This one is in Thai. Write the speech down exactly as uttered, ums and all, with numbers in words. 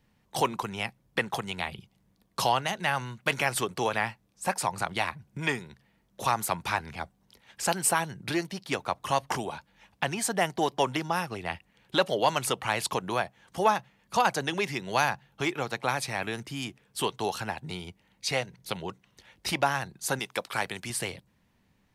คนคนนี้เป็นคนยังไงขอแนะนำเป็นการส่วนตัวนะสัก สองสาม อย่างหนึ่งความสัมพันธ์ครับสั้นๆเรื่องที่เกี่ยวกับครอบครัวอันนี้แสดงตัวตนได้มากเลยนะแล้วผมว่ามันเซอร์ไพรส์คนด้วยเพราะว่าเขาอาจจะนึกไม่ถึงว่าเฮ้ยเราจะกล้าแชร์เรื่องที่ส่วนตัวขนาดนี้เช่นสมมุติที่บ้านสนิทกับใครเป็นพิเศษ